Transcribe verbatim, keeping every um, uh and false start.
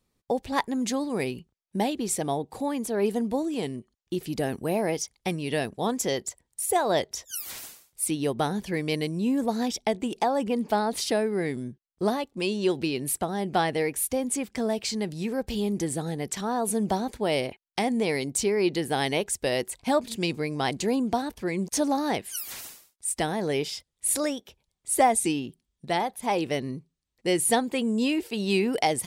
or platinum jewellery, maybe some old coins or even bullion. If you don't wear it and you don't want it, sell it. See your bathroom in a new light at the Elegant Bath Showroom. Like me, you'll be inspired by their extensive collection of European designer tiles and bathware, and their interior design experts helped me bring my dream bathroom to life. Stylish, sleek, sassy. That's Haven. There's something new for you as